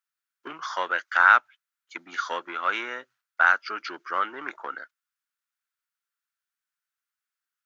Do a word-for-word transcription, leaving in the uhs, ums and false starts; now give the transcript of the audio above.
اون خواب قبل که بیخوابی های بعد رو جبران نمی کنه.